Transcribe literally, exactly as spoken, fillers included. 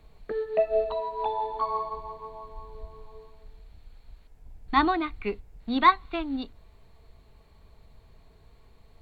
まもなくにばん線に